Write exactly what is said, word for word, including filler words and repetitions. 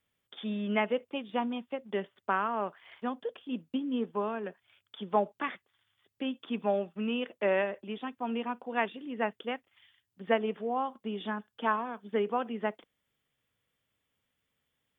qui n'avaient peut-être jamais fait de sport. Ils ont tous les bénévoles qui vont participer, qui vont venir, euh, les gens qui vont venir encourager les athlètes. Vous allez voir des gens de cœur, vous allez voir des athlètes